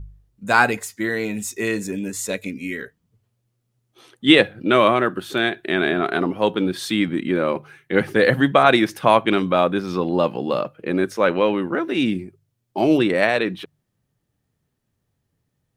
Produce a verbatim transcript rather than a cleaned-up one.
that experience is in the second year. Yeah, no, one hundred percent. And, and and I'm hoping to see that, you know, if everybody is talking about this is a level up. And it's like, well, we really only added